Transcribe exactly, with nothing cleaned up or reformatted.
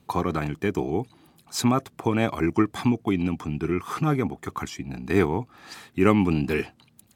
걸어 다닐 때도 스마트폰에 얼굴 파묻고 있는 분들을 흔하게 목격할 수 있는데요. 이런 분들